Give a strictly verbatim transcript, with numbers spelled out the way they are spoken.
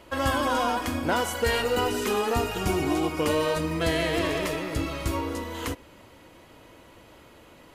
Una stella sola tu per me.